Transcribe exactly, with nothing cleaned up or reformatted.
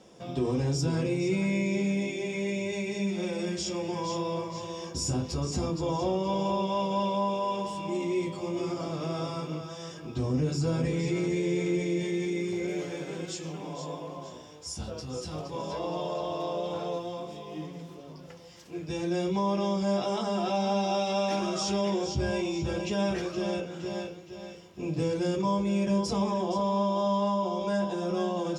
دو نظری شما صد تا طواف میکنم، دو نظری شما صد تا طواف، دل ما راه عرشو پیدا کرده، دل ما میره تا معراج